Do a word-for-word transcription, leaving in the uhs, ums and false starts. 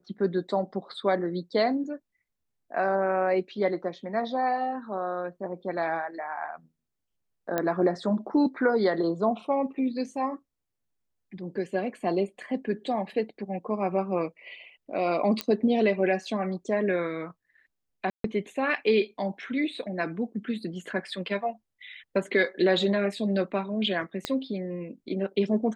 petit peu de temps pour soi le week-end. Euh, et puis, il y a les tâches ménagères. Euh, c'est vrai qu'il y a la, la, euh, la relation de couple. Il y a les enfants en plus de ça. Donc, euh, c'est vrai que ça laisse très peu de temps, en fait, pour encore avoir... Euh, euh, entretenir les relations amicales euh, à côté de ça. Et en plus, on a beaucoup plus de distractions qu'avant. Parce que la génération de nos parents, j'ai l'impression qu'ils ils, ils rencontrent